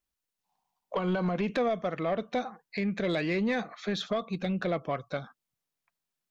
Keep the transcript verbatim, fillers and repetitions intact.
Quan la merita va per l'horta, entra la llenya, fes foc i tanca la porta.